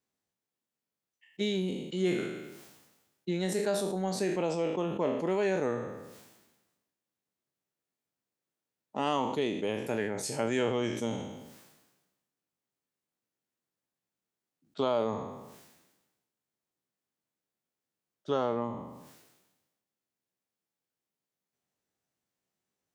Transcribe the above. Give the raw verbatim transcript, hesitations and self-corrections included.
Y, y, y en ese caso, ¿cómo hacéis para saber cuál es cuál? Prueba y error. Ah, ok, dale, gracias a Dios, ¿oíste? Claro, claro.